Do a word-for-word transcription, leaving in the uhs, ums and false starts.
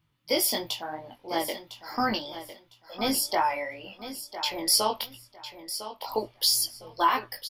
This in turn led Herne, in his diary, to insult Pope's lack